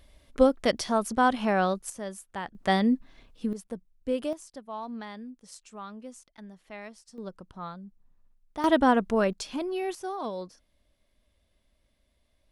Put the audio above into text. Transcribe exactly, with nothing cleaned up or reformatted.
book that tells about Harold says that then he was the biggest of all men, the strongest and the fairest to look upon. That about a boy ten years old.